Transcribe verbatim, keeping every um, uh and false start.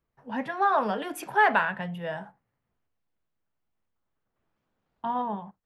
我还真忘了，六七块吧，感觉。哦，